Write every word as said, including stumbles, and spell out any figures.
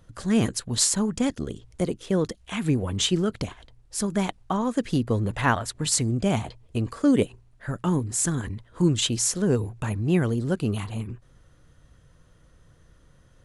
The glance was so deadly that it killed everyone she looked at, so that all the people in the palace were soon dead, including her own son, whom she slew by merely looking at him.